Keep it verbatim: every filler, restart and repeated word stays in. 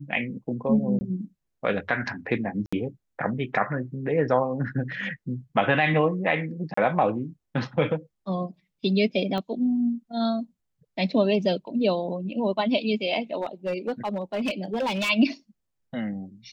anh cũng không Ừ. có gọi là căng thẳng thêm làm gì hết, cắm thì cắm thôi, đấy là do bản thân anh thôi, anh cũng chả dám bảo gì. Ờ, thì như thế nó cũng ờ, nói chung là bây giờ cũng nhiều những mối quan hệ như thế ấy, kiểu mọi người bước qua mối quan hệ nó rất là nhanh. Ừ.